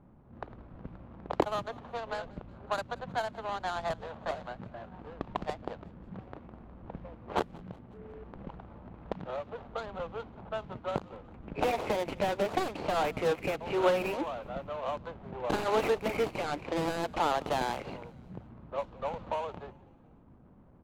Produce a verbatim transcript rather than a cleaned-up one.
Hello, this is Newman. You want to put this on at the wall now? I have this segment. Thank you. Uh, Miss Kramer, this is Mister Douglas. Yes, Senator Douglas. I'm sorry to have kept you waiting. All right, I know how busy you are. I was with Missus Johnson, and I apologize. No, no apology.